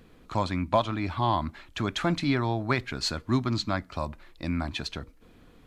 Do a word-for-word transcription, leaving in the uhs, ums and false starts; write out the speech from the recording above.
causing bodily harm to a twenty-year-old waitress at Rubens nightclub in Manchester.